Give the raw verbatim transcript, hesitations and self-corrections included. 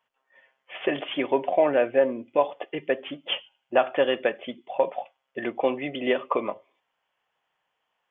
Celle-ci reprend la veine porte hépatique, l'artère hépatique propre et le conduit biliaire commun.